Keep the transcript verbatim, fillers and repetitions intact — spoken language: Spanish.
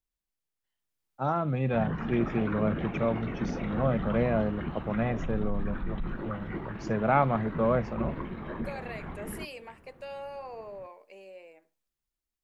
Ah, mira, sí, sí, lo he escuchado muchísimo, ¿no? De Corea, de los japoneses, los, los, los, los, los C-dramas y todo eso, ¿no? Correcto, sí, más que todo. eh,